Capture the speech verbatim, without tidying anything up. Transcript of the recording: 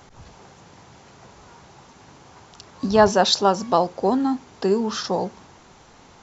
я зашла с балкона ты ушел